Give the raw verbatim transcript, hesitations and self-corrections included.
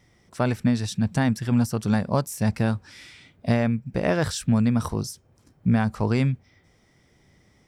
כבר לפני שנתיים צריכים לעשות אולי עוד סקר, בערך שמונים אחוז מהקוראים